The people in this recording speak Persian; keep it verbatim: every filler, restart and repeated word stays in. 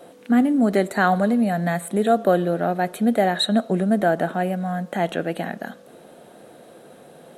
من این مدل تعامل میان نسلی را با لورا و تیم درخشان علوم داده هایمان تجربه کردم.